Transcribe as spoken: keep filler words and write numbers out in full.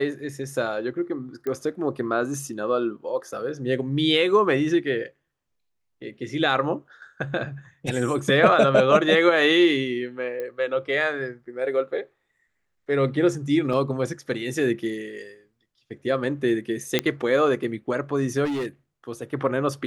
Es, es esa, yo creo que estoy como que más destinado al box, ¿sabes? Mi ego, mi ego me dice que, que, que sí la armo en el boxeo, a lo mejor llego ahí y me, me noquean en el primer golpe, pero quiero sentir, ¿no? Como esa experiencia de que, de que efectivamente, de que sé que puedo, de que mi cuerpo dice, oye, pues hay que ponernos